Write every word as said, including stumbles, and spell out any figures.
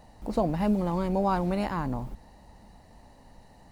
กูส่งไปให้มึงแล้วไงเมื่อวานมึงไม่ได้อ่านหรอ